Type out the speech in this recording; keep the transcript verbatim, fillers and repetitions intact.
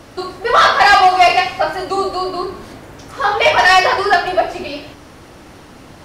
तो दिमाग खराब हो गया क्या? सबसे दूध दूध दूध हमने बनाया था दूध अपनी बच्ची के लिए।